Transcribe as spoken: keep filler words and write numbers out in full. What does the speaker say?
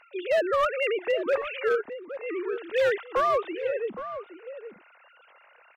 He hadn't known anything, but he was very salty.